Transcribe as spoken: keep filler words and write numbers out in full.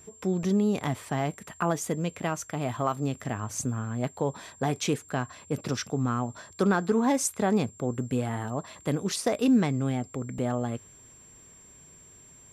půdný efekt, ale sedmikráska je hlavně krásná, jako léčivka je trošku málo. To na druhé straně podběl, ten už se i jmenuje podbělek.